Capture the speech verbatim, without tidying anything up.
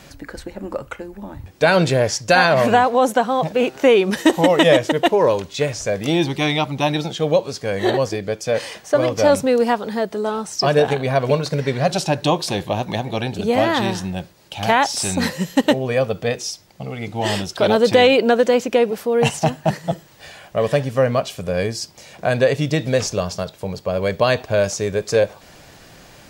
It's because we haven't got a clue why. Down, Jess, down. That, that was the heartbeat theme. Poor, yes, but poor old Jess there. The ears were going up and down. He wasn't sure what was going on, was he? But uh, something well tells me we haven't heard the last of I don't that. think we have. I wonder what's going to be. We had just had dogs so far, haven't we? We haven't got into the yeah. budgies and the cats, cats. and all the other bits. I wonder what iguanas got another day, another day to go before Easter. Right, well, thank you very much for those. And uh, if you did miss last night's performance, by the way, by Percy, that... Uh,